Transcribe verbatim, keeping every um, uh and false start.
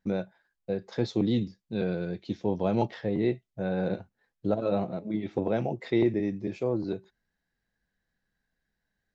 euh, euh, très solide euh, qu'il faut vraiment créer. Euh, là, euh, oui, il faut vraiment créer des, des choses.